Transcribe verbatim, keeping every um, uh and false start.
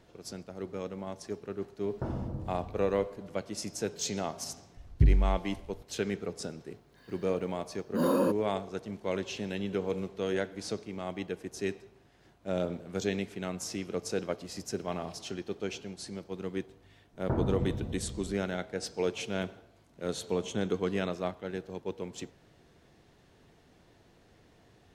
procenta hrubého domácího produktu a pro rok dva tisíce třináct, kdy má být pod třemi procenty hrubého domácího produktu a zatím koaličně není dohodnuto, jak vysoký má být deficit veřejných financí v roce dva tisíce dvanáct. Čili toto ještě musíme podrobit, podrobit diskuzi a nějaké společné, společné dohodě a na základě toho potom připravit.